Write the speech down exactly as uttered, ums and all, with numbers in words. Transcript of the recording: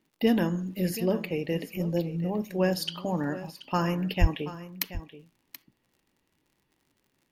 Denham is located in the northwest corner of Pine County.